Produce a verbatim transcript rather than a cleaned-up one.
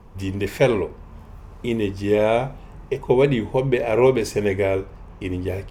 dinde fello ina jeeya e ko waɗi hoɓɓe aroɓe Sénégal ina jaaki